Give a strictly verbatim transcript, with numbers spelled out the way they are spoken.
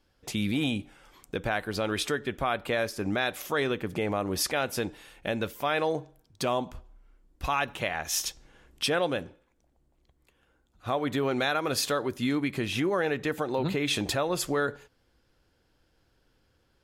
T V, the Packers Unrestricted podcast, and Matt Freilich of Game On Wisconsin, and the Final Dump podcast. Gentlemen, how are we doing? Matt, I'm going to start with you because you are in a different location. Mm-hmm. Tell us where...